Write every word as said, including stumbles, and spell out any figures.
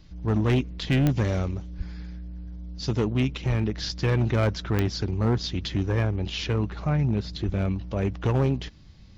relate to them so that we can extend God's grace and mercy to them and show kindness to them by going to